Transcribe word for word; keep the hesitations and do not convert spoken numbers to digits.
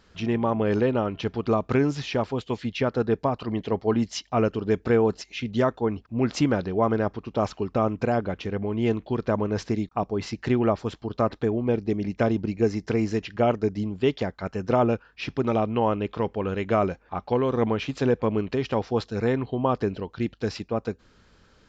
Ginei mamă Elena a început la prânz și a fost oficiată de patru mitropoliți alături de preoți și diaconi. Mulțimea de oameni a putut asculta întreaga ceremonie în curtea mănăstirii. Apoi sicriul a fost purtat pe umeri de militarii brigăzii treizeci gardă din vechea catedrală și până la noua necropolă regală. Acolo rămășițele pământești au fost reînhumate într-o criptă situată